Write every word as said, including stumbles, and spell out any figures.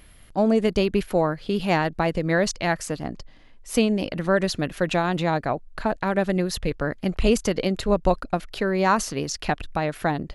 Only the day before he had, by the merest accident, seen the advertisement for John Jago cut out of a newspaper and pasted into a book of curiosities kept by a friend.